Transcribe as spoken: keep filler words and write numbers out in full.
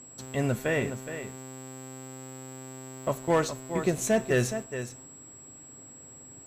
in the faith. Of course, of course you can set you can this, set this